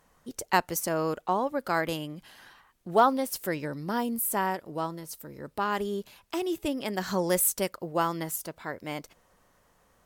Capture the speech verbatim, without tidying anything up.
Each episode all regarding wellness for your mindset, wellness for your body, anything in the holistic wellness department.